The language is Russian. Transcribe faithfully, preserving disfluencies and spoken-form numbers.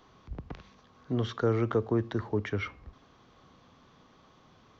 ну скажи какой ты хочешь